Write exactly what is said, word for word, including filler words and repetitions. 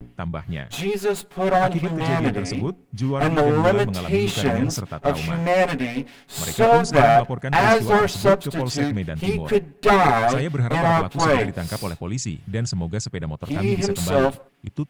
Tambahnya, akibat kejadian tersebut, juara Liga dua mengalami luka ringan serta trauma. Mereka pun segera melaporkan peristiwa tersebut ke Polsek Medan Timur. Saya berharap para pelaku segera ditangkap oleh polisi dan semoga sepeda motor kami bisa kembali. Itu